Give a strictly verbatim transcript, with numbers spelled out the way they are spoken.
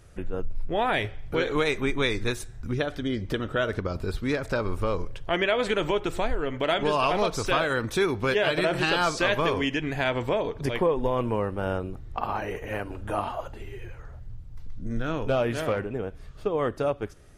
pretty good. Why? Wait, wait, wait, wait. This we have to be democratic about this. We have to have a vote. I mean, I was going to vote to fire him, but I'm well, just I'll I'm vote upset. to fire him too. But yeah, I didn't but I'm just have upset a vote. That we didn't have a vote. To like, quote Lawnmower Man, "I am God here." No, no, you just no. fired anyway. So our topics.